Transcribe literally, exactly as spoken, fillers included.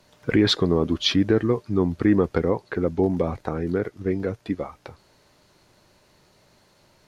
Riescono ad ucciderlo non prima però che la bomba a timer venga attivata.